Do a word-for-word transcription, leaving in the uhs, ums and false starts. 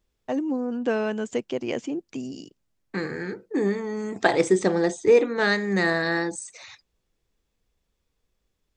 Al mundo, no se quería sin ti. Mm, mm, para eso estamos las hermanas.